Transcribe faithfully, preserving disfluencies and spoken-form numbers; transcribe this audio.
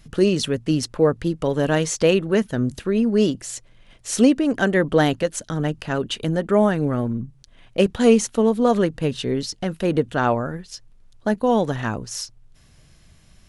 pleased with these poor people that I stayed with them three weeks, sleeping under blankets on a couch in the drawing room, a place full of lovely pictures and faded flowers, like all the house.